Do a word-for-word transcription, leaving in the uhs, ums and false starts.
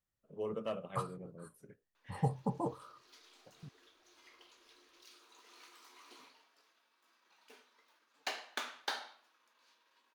ゴールドカードが入るようなやつで。